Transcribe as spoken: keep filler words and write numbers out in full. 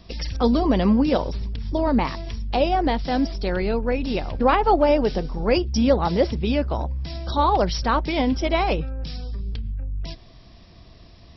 aluminum wheels, floor mats, A M F M stereo radio. Drive away with a great deal on this vehicle. Call or stop in today.